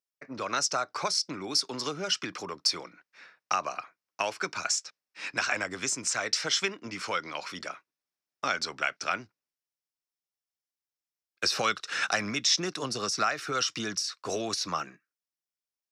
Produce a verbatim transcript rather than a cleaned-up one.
Donnerstag kostenlos unsere Hörspielproduktion. Aber aufgepasst. Nach einer gewissen Zeit verschwinden die Folgen auch wieder. Also bleibt dran. Es folgt ein Mitschnitt unseres Live-Hörspiels Großmann.